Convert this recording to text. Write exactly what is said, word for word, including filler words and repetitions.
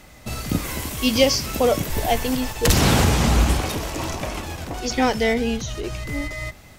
He just put up, I think he's put, he's not there, he's fake.